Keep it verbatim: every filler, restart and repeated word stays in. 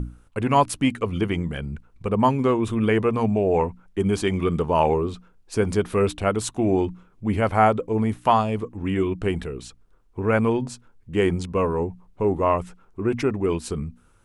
I do not speak of living men, but among those who labour no more in this England of ours, since it first had a school, we have had only five real painters: Reynolds, Gainsborough, Hogarth, Richard Wilson,